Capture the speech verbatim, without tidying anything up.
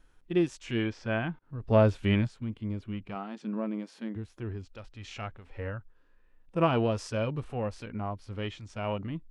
"It is true, sir," replies Venus, winking his weak eyes and running his fingers through his dusty shock of hair, "that I was so before certain observations soured me.